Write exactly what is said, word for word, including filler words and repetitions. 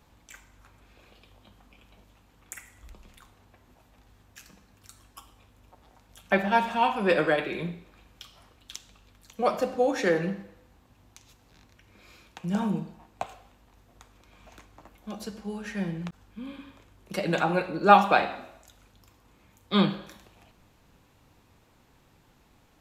I've had half of it already. What's a portion? No. What's a portion? Okay, no, I'm gonna, last bite. Mm.